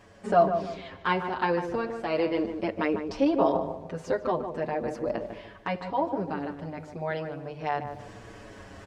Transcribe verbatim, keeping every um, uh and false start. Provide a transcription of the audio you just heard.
So I thought I was so excited, and at my table, the circle that I was with, I told them about it the next morning when we had